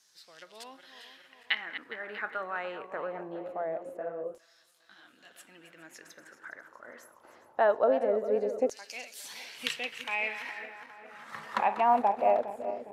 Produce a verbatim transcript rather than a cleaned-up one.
sortable. Um, we already have the light that we're going to need for it, so um, that's going to be the most expensive part, of course. But what we did is we just took buckets, these big five, five gallon buckets.